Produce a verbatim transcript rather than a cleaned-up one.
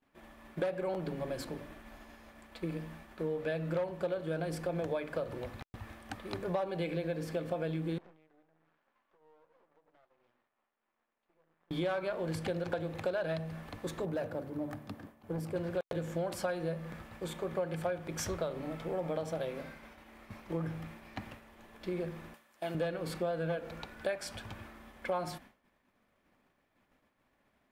Background दूंगा मैं इसको, ठीक है। तो बैकग्राउंड कलर जो है ना इसका मैं वाइट कर दूंगा, ठीक है। तो बाद में देख लेकर इसके अल्फ़ा वैल्यू की ये आ गया, और इसके अंदर का जो कलर है उसको ब्लैक कर दूंगा मैं, और इसके अंदर का जो फ़ॉन्ट साइज़ है उसको पच्चीस पिक्सल कर दूंगा, थोड़ा बड़ा सा रहेगा, गुड, ठीक है। एंड देन उसके बाद है टेक्स्ट ट्रांस